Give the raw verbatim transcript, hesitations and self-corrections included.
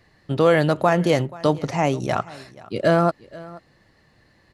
很多人的观点都不太一样。也呃，